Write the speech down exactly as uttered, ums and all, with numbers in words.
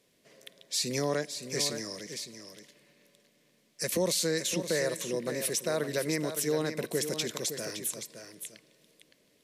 Signore, Signore e signori, e signori, è forse superfluo manifestarvi la mia emozione per questa circostanza.